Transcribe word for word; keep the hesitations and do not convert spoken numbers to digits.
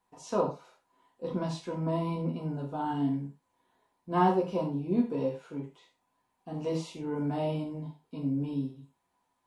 itself. It must remain in the vine. Neither can you bear fruit unless you remain in me.